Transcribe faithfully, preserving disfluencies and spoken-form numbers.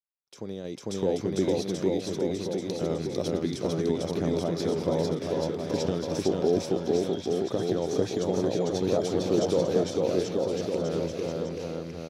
twenty-eight, twenty-eight, twenty-eight, biggest, biggest, biggest, um, that's the biggest one of the Autumn campaign so far. Pushing over to football, football, football, cracking off, cracking off, cracking off, captain, first got, first got, first got,